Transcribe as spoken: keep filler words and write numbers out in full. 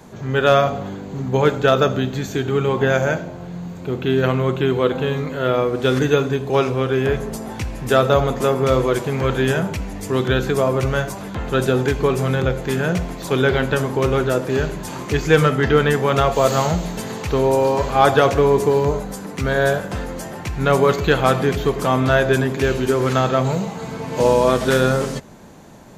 मेरा बहुत ज़्यादा बिजी शेड्यूल हो गया है क्योंकि हम लोगों की वर्किंग जल्दी जल्दी कॉल हो रही है, ज़्यादा मतलब वर्किंग हो रही है। प्रोग्रेसिव आवर में थोड़ा जल्दी कॉल होने लगती है, सोलह घंटे में कॉल हो जाती है, इसलिए मैं वीडियो नहीं बना पा रहा हूँ। तो आज आप लोगों को मैं नव वर्ष की हार्दिक शुभकामनाएँ देने के लिए वीडियो बना रहा हूँ। और